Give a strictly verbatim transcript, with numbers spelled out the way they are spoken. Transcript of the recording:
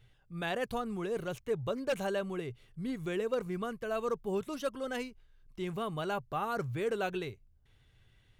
मॅरेथॉनमुळे रस्ते बंद झाल्यामुळे मी वेळेवर विमानतळावर पोहोचू शकलो नाही तेव्हा मला पार वेड लागले.